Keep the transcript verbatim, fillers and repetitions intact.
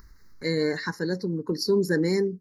آه، حفلات ام كلثوم زمان